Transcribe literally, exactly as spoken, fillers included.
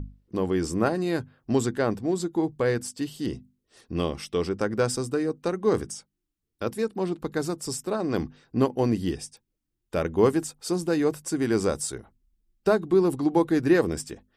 Новые знания, музыкант музыку, поэт стихи. Но что же тогда создает торговец? Ответ может показаться странным, но он есть. Торговец создает цивилизацию. Так было в глубокой древности,